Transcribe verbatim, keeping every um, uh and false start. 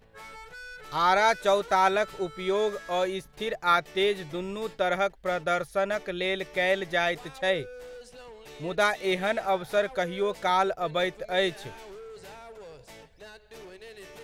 आड़ा चौतालक उपयोग अस्थिर आ तेज दुनू तरहक प्रदर्शनक लेल कयल जाइत छै, मुदा एहन अवसर कहिओ काल अबैत अछि।